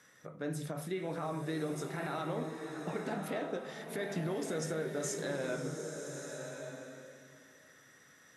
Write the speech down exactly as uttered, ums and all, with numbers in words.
wenn sie Verpflegung haben will und so, keine Ahnung. Und dann fährt, fährt die los, dass das, ähm,